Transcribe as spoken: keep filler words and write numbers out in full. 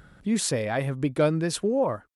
You say I have begun this war.